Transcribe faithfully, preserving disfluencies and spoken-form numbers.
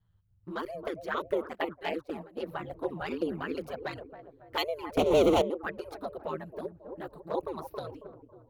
మరింత జాగ్రత్తగా డ్రైవ్ చేయమని వాళ్లకు మళ్ళీ మళ్ళీ చెప్పాను, కానీ నేను చెప్పేది వాళ్ళు పట్టించుకోకపోవడంతో నాకు కోపమొస్తోంది.